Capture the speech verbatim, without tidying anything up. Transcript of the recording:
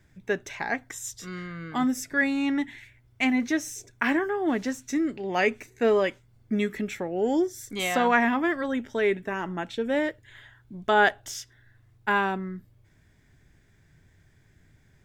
the text mm. on the screen. And it just, I don't know, I just didn't like the, like, new controls. Yeah. So I haven't really played that much of it. But, um...